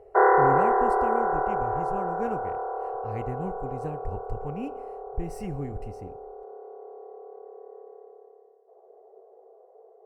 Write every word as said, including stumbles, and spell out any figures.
Roller কোষ্টাৰৰ গতি বাঢ়ি যোৱাৰ লগে লগে আইডেনৰ কলিজাৰ ধপধপনি বেছি হৈ উঠিছিল।